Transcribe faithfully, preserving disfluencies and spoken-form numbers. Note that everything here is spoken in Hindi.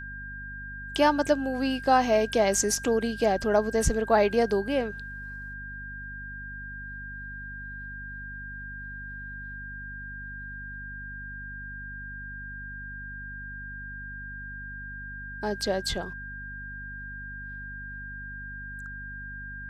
क्या मतलब मूवी का है, क्या ऐसे स्टोरी क्या है, थोड़ा बहुत ऐसे मेरे को आइडिया दोगे? अच्छा अच्छा।